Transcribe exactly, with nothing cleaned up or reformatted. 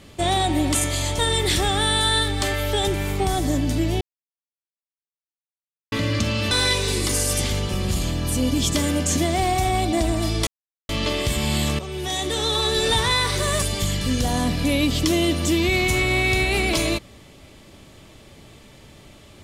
Dich deine Tränen und wenn du lachst, lach ich mit dir.